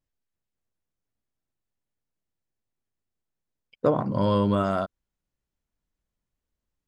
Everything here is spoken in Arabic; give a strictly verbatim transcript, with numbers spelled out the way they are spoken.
طبعا هو ما